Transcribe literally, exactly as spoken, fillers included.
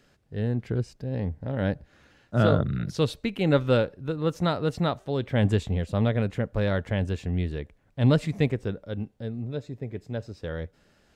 Interesting. All right. So, um, so speaking of the, the, let's not let's not fully transition here. So I'm not going to tra- play our transition music unless you think it's a, a unless you think it's necessary.